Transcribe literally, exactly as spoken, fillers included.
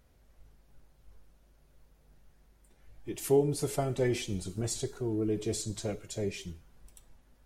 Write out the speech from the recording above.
It forms the foundations of mystical religious interpretation.